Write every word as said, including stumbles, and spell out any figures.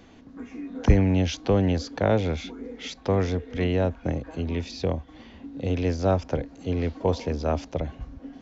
Ты мне что не скажешь, что же приятное или все, или завтра, или послезавтра?